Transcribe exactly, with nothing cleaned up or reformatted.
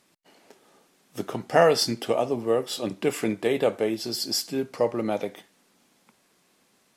The comparison to other works on different databases is still problematic.